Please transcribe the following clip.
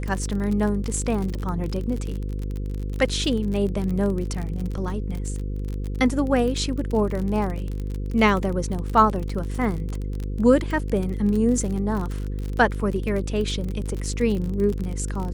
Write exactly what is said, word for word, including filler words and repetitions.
customer known to stand upon her dignity. But she made them no return in politeness, and the way she would order Mary, now there was no father to offend, would have been amusing enough but for the irritation its extreme rudeness caused